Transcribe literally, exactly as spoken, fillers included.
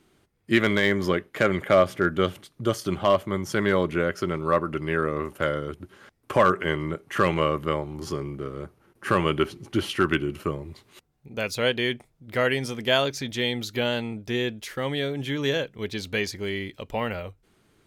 even names like Kevin Costner, Dust, Dustin Hoffman, Samuel L. Jackson, and Robert De Niro have had part in Troma films and uh, Troma di- distributed films. That's right, dude. Guardians of the Galaxy, James Gunn did Tromeo and Juliet, which is basically a porno.